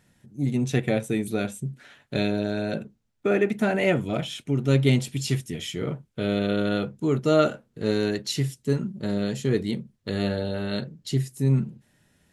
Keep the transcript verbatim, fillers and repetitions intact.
İlgini çekerse izlersin. Ee, Böyle bir tane ev var. Burada genç bir çift yaşıyor. Ee, burada e, çiftin, e, şöyle diyeyim, e, çiftin